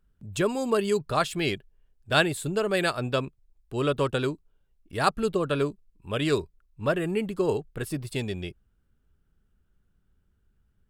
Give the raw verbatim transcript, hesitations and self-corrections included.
జమ్మూ మరియు కాశ్మీర్ దాని సుందరమైన అందం, పూల తోటలు, యాప్లు తోటలు మరియు మరెన్నింటికో ప్రసిద్ధి చెందింది.